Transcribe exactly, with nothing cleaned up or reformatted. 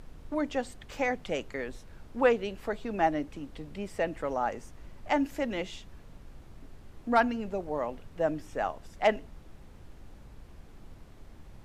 We're just caretakers waiting for humanity to decentralize and finish running the world themselves. And